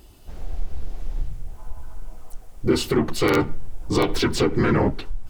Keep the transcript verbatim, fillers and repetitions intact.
Destrukce za třicet minut.